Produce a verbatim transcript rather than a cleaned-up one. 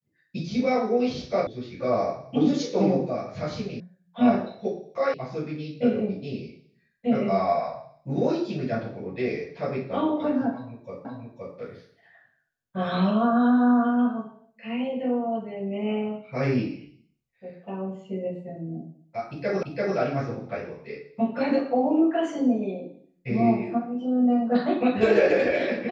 一番美味しかったお寿司が、お寿司というか刺身、あの、北海道遊びに行った時に、なんか、魚市みたいなところで食べたのが一番良か良かったです。ああ、北海道でね、はい。絶対美味しいですよね。あ、行ったこと、行ったことあります北海道って。北海道、大昔に、もうえ30年ぐらい前。